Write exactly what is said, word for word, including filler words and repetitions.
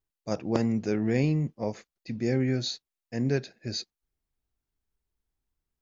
But when the reign of Tiberius ended, his